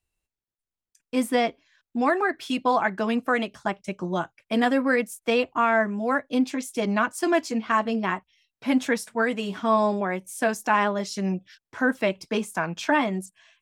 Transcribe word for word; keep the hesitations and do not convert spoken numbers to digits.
is that more and more people are going for an eclectic look. In other words, they are more interested, not so much in having that Pinterest-worthy home where it's so stylish and perfect based on trends.